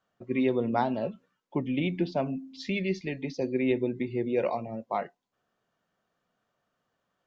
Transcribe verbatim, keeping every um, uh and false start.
agreeable manner could lead to some seriously disagreeable behavior on our part.